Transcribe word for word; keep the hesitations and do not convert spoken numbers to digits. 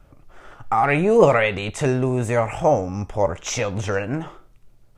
Are you ready to lose your home, poor children?